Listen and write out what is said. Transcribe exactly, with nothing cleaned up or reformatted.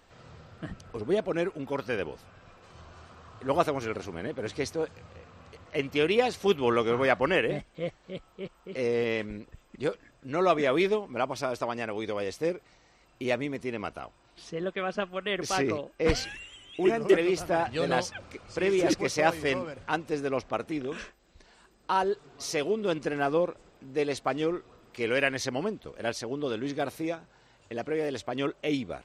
Os voy a poner un corte de voz. Luego hacemos el resumen, ¿eh? Pero es que esto, en teoría, es fútbol lo que os voy a poner, ¿eh? eh yo no lo había oído, me lo ha pasado esta mañana Huguito Ballester, y a mí me tiene matado. Sé lo que vas a poner, Paco. Sí, es una entrevista de las previas que se hacen antes de los partidos al segundo entrenador del Español, que lo era en ese momento. Era el segundo de Luis García, en la previa del Español Eibar.